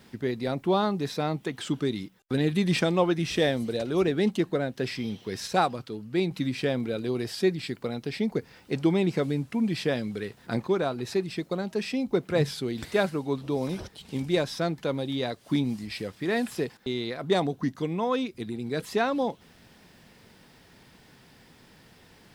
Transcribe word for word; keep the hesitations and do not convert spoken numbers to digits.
di Antoine de Saint-Exupéry. Venerdì diciannove dicembre alle ore venti e quarantacinque, sabato venti dicembre alle ore sedici e quarantacinque e domenica ventuno dicembre ancora alle sedici e quarantacinque presso il Teatro Goldoni in via Santa Maria quindici a Firenze. E abbiamo qui con noi, e li ringraziamo,